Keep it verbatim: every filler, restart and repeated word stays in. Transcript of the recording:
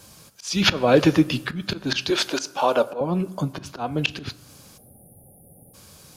Sie verwaltete die Güter des Stiftes Paderborn und des Damenstiftes